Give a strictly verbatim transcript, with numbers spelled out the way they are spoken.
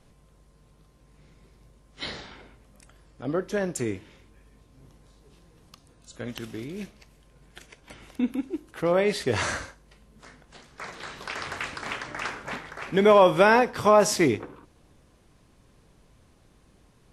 Number twenty. It's going to be Croatia. Numéro vingt, Croatie.